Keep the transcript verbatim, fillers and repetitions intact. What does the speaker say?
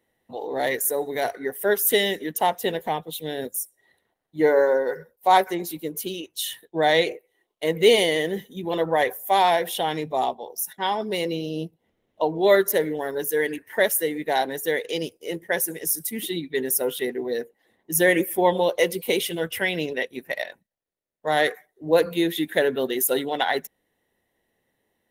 right? So we got your first ten, your top ten accomplishments, your five things you can teach, right? And then you want to write five shiny baubles. How many awards have you won? Is there any press that you've gotten? Is there any impressive institution you've been associated with? Is there any formal education or training that you've had, right? What gives you credibility? So you want to